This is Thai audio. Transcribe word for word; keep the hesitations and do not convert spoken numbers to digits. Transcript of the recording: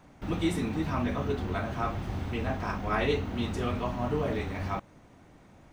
เมื่อกี้สิ่งที่ทำเนี่ยก็คือถูกแล้วนะครับมีหน้ากากไว้มีเจลแอลกอฮอล์ด้วยอะไรอย่างเงี้ยครับ